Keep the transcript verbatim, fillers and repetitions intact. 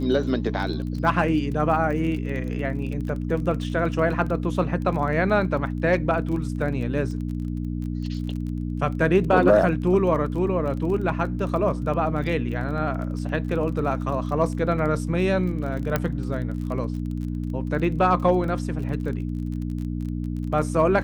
لازم تتعلم. ده حقيقي. ده بقى ايه يعني انت بتفضل تشتغل شويه لحد ما توصل لحته معينه، انت محتاج بقى تولز تانية لازم. فابتديت بقى والله ادخل تول ورا تول ورا تول لحد خلاص ده بقى مجالي. يعني انا صحيت كده قلت لا خلاص كده انا رسميا جرافيك ديزاينر خلاص، وابتديت بقى اقوي نفسي في الحته دي. بس اقول لك